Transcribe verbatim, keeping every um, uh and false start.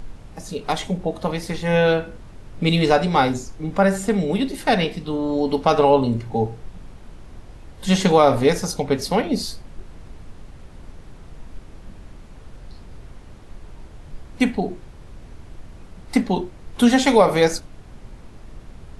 Assim, acho que um pouco talvez seja minimizar demais. Me parece ser muito diferente do, do padrão olímpico. Tu já chegou a ver essas competições? Tipo, tipo, tu já chegou a ver as